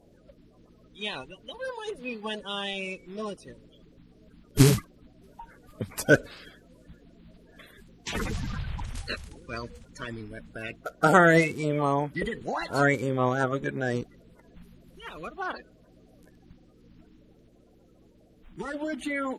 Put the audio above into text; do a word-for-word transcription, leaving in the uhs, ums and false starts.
Yeah, that, that reminds me when I military. Well, timing went back. Alright, Emo. You did what? Alright, Emo, have a good night. Yeah, what about it? Why would you...